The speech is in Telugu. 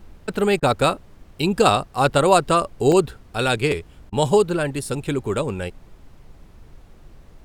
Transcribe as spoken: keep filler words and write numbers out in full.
మాత్రమే కాక ఇంకా ఆ తర్వాత ఓధ్ అలాగే మహోధ్ లాంటి సంఖ్యలు కూడా ఉన్నాయి.